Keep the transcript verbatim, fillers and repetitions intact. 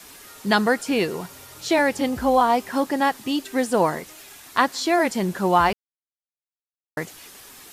Number two. Sheraton Kauai Coconut Beach Resort. At Sheraton Kauai